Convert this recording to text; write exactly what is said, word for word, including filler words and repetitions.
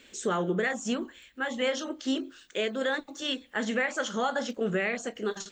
pessoal no Brasil, mas vejam que é, durante as diversas rodas de conversa que nós